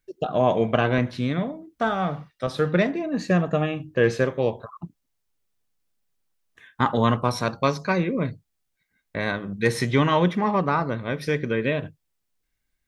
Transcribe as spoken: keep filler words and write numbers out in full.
Tá, ó, o Bragantino tá, tá surpreendendo esse ano também. Terceiro colocado. Ah, o ano passado quase caiu, ué. É, decidiu na última rodada. Vai pra você que doideira.